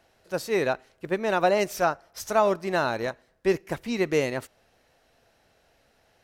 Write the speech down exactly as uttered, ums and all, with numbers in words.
stasera, che per me è una valenza straordinaria per capire bene